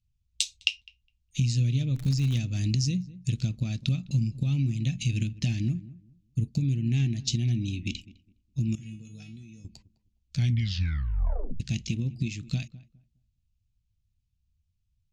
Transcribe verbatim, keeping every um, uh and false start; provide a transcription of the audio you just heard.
Eizooba ry'abakozi ryabandize rikakwatwa omu kwa mwenda ebiro bitaano rukumi runaana kinana n'ibiri omu rurembo rwa New York kandi izooba rikatebwa kwijuka